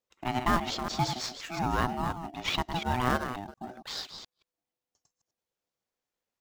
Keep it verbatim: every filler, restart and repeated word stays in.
L'élément ressenti se situe au hameau de Châtenay-Malade.